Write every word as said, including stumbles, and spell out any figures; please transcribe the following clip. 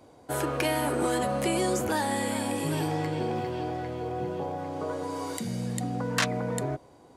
Forget what it feels like.